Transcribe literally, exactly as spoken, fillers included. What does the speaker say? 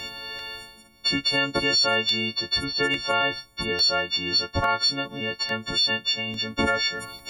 two ten P S I G to two thirty-five P S I G is approximately a ten percent change in pressure.